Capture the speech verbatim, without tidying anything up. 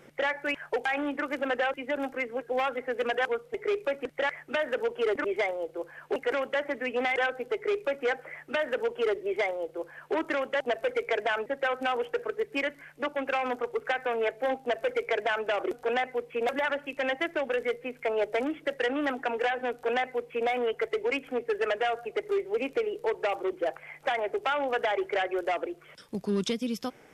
Трактори, окаяни и други земеделски зърнопроизводители положиха земеделците край пътя, без да блокират движението. Утре от десет до единайсет край пътя, без да блокират движението. Утре от десет на пътя Кардам, те отново ще протестират до контролно-пропускателния пункт на пътя Кардам Добри. Неподчиняващите не се съобразят с исканията ни, ще преминем към гражданско неподчинение и категорични са земеделските производители от Добруджа. Таня Топалова, Дарик, Радио Добрич. Около четиристотин